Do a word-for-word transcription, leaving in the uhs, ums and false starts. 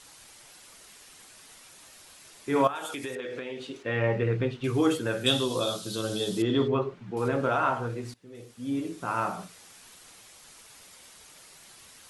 Eu acho que de repente, é, de repente, de rosto, né? Vendo a fisionomia dele, eu vou, vou lembrar, ah, já vi esse filme aqui, ele tava.